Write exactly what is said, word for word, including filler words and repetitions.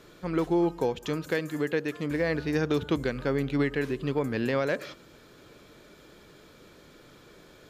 हम लोग को कॉस्ट्यूम्स का इंक्यूबेटर देखने मिलेगा एंड सीधा दोस्तों गन का भी इंक्यूबेटर देखने को मिलने वाला है।